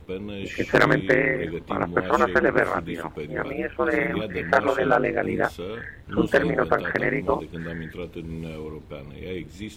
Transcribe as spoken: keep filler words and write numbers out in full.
Sinceramente, a las personas se les ve rápido, y a mí eso de utilizarlo de la legalidad es un término tan genérico.